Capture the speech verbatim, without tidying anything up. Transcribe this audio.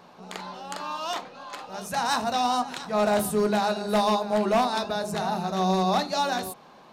زهرا یا رسول الله مولا ابا زهرا یا رسول